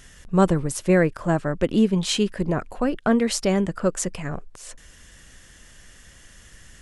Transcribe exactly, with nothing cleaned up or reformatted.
Mother was very clever, but even she could not quite understand the cook's accounts.